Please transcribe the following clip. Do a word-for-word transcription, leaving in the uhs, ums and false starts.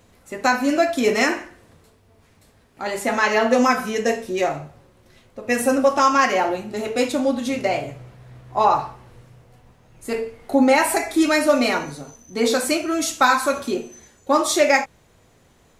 Você tá vindo aqui, né? Olha, esse amarelo deu uma vida aqui, ó. Tô pensando em botar um amarelo, hein? De repente eu mudo de ideia. Ó. Você começa aqui mais ou menos, ó. Deixa sempre um espaço aqui. Quando chegar aqui,